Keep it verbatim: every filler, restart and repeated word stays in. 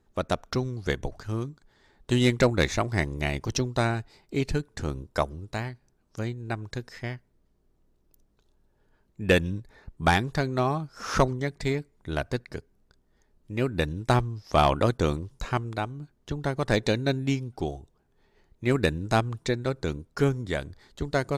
và tập trung về một hướng. Tuy nhiên trong đời sống hàng ngày của chúng ta, ý thức thường cộng tác với năm thức khác. Định bản thân nó không nhất thiết là tích cực. Nếu định tâm vào đối tượng tham đắm, chúng ta có thể trở nên điên cuồng. Nếu định tâm trên đối tượng cơn giận, chúng ta có